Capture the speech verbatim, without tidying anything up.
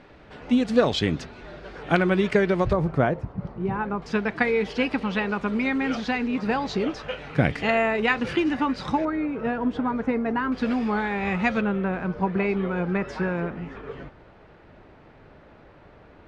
die het wel zint. Annemarie, kan je daar wat over kwijt? Ja, dat, daar kan je zeker van zijn dat er meer mensen zijn die het wel zint. Kijk. Uh, ja, de vrienden van het Gooi, uh, om ze maar meteen bij naam te noemen, uh, hebben een, een probleem uh, met... Uh,